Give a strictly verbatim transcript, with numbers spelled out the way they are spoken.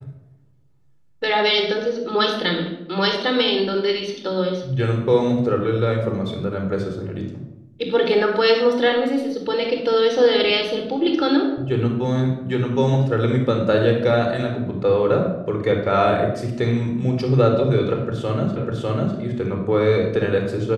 Pero a ver, entonces muéstrame, muéstrame en dónde dice todo eso. Yo no puedo mostrarle la información de la empresa, señorita. ¿Y por qué no puedes mostrarme si se supone que todo eso debería de ser público, ¿no? Yo no puedo, yo no puedo mostrarle mi pantalla acá en la computadora porque acá existen muchos datos de otras personas, personas y usted no puede tener acceso